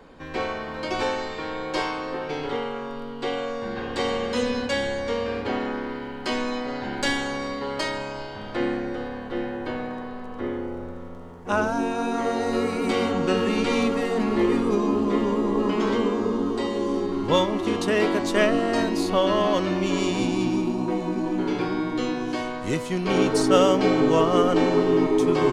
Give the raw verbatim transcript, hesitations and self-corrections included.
Chance on me if you need someone to